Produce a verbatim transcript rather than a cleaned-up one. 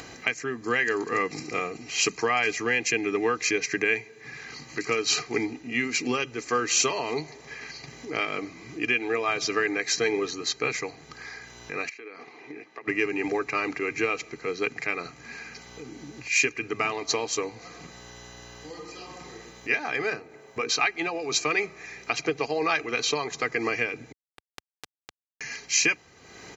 I threw Greg a, a, a surprise wrench into the works yesterday because when you led the first song, uh, you didn't realize the very next thing was the special. And I should have probably given you more time to adjust because that kind of shifted the balance also. Yeah, amen. But I, you know what was funny? I spent the whole night with that song stuck in my head. Ship